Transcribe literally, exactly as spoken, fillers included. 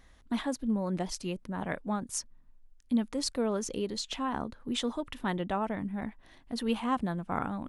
My husband will investigate the matter at once. And if this girl is Ada's child, we shall hope to find a daughter in her, as we have none of our own.